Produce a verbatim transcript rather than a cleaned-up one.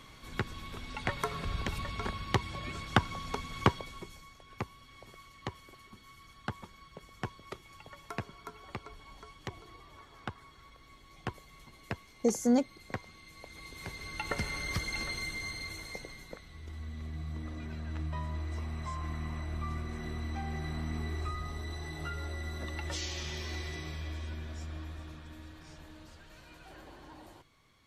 Kesinlikle.